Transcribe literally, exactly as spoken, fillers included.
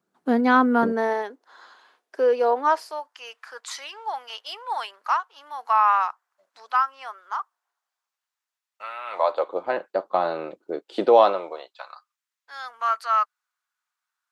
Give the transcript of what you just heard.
네. 왜냐하면은 그 영화 속이 그 주인공이 이모인가? 이모가 무당이었나? 음 맞아. 그 할 약간 그 기도하는 분 있잖아. 응 맞아.